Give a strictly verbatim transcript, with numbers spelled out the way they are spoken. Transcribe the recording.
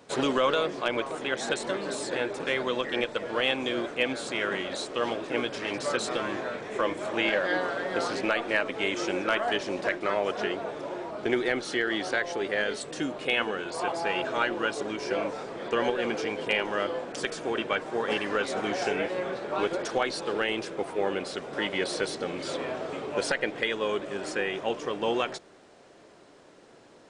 Lou Rhoda, I'm with FLIR Systems, and today we're looking at the brand new M Series thermal imaging system from FLIR. This is night navigation, night vision technology. The new M Series actually has two cameras. It's a high resolution thermal imaging camera, six forty by four eighty resolution, with twice the range performance of previous systems. The second payload is a ultra low lux